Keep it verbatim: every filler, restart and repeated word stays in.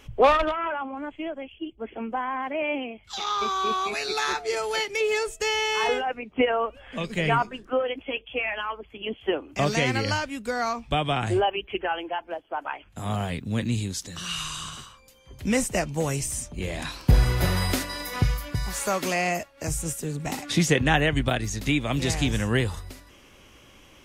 Well, Lord, I want to feel the heat with somebody. Oh, we love you, Whitney Houston. I love you, too. Okay. Y'all be good and take care, and I'll see you soon. Okay, Atlanta, yeah. love you, girl. Bye-bye. Love you, too, darling. God bless. Bye-bye. All right, Whitney Houston. Miss that voice. Yeah. I'm so glad that sister's back. She said not everybody's a diva. I'm yes. just keeping it real.